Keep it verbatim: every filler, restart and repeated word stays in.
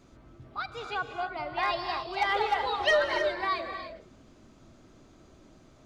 What is your problem? We are here. We are here.